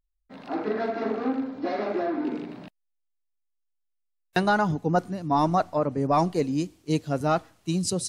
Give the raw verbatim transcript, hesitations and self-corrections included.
तेलंगाना हुकूमत ने मामर और बेवाओं के लिए एक हजार तीन सौ